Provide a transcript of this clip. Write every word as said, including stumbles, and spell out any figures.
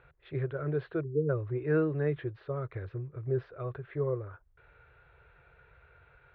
She had understood well the ill-natured sarcasm of Miss Altifiorla.